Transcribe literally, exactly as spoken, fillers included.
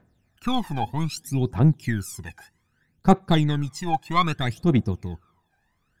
恐怖の本質を探求すべく各界の道を極めた人々と